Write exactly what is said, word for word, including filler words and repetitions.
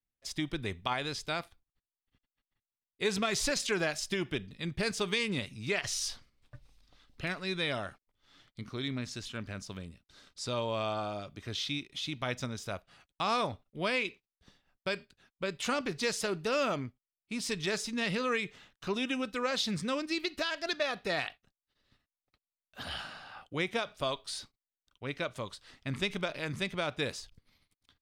stupid they buy this stuff? Is my sister that stupid in Pennsylvania? Yes. Apparently they are, including my sister in Pennsylvania. So, uh, because she, she bites on this stuff. Oh, wait, but, but Trump is just so dumb. He's suggesting that Hillary colluded with the Russians. No one's even talking about that. Wake up, folks. Wake up, folks. And think about, and think about this.